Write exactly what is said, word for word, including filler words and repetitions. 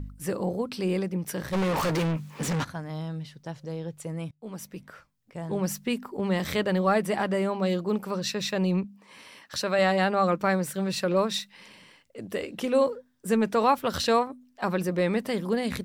זה הורות לילד עם צרכים מיוחדים. זה מחנה משותף די רציני. הוא מספיק. כן. הוא מספיק, הוא מאחד. אני רואה את זה עד היום, הארגון כבר שש שנים. עכשיו היה ינואר אלפיים עשרים ושלוש. כאילו, זה מטורף לחשוב, אבל זה באמת הארגון היחיד